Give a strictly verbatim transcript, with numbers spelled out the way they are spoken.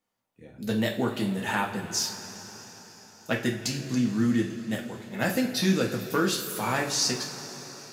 Yeah. The networking that happens. Like the deeply rooted networking. And I think too, like the first five, six